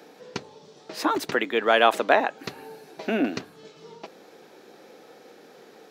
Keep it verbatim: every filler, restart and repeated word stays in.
Sounds pretty good right off the bat. Hmm.